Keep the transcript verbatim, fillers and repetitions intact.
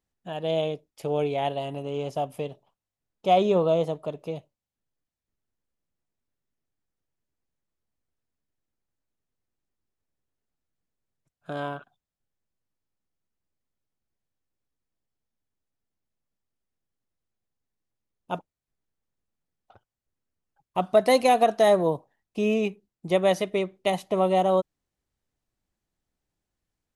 अरे छोड़ यार, रहने दे ये सब फिर। क्या ही होगा ये सब करके। हाँ। अब अब पता है क्या करता है वो, कि जब ऐसे पे टेस्ट वगैरह